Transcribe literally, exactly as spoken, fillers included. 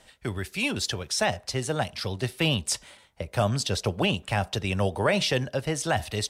who refused to accept his electoral defeat. It comes just a week after the inauguration of his leftist